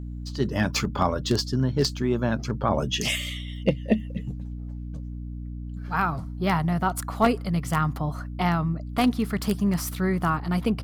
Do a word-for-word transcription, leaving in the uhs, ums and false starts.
anthropologist in the history of anthropology. Wow. Yeah, no, that's quite an example. Um, thank you for taking us through that. And I think